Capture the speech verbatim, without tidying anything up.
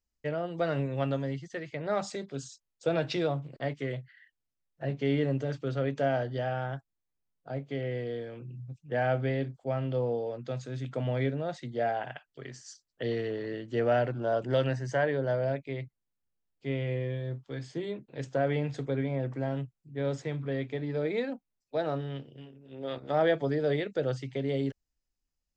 Dijeron, bueno, cuando me dijiste dije, no, sí, pues suena chido, hay que, hay que ir, entonces pues ahorita ya hay que mm, ya ver cuándo, entonces y cómo irnos y ya pues eh, llevar la- lo necesario, la verdad que, que pues sí, está bien, súper bien el plan. Yo siempre he querido ir, bueno, n- no, no había podido ir, pero sí quería ir.